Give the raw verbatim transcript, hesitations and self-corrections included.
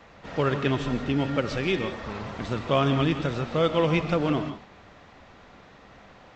por el que nos sentimos perseguidos. El sector animalista, el sector ecologista, bueno,